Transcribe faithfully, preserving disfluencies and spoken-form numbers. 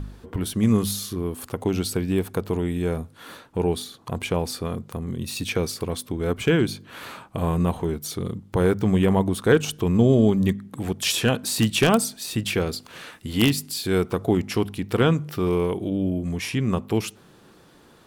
Плюс-минус в такой же среде, в которой я рос, общался, там и сейчас расту и общаюсь, находится. Поэтому я могу сказать, что ну, не, вот сейчас, сейчас есть такой четкий тренд у мужчин на то, что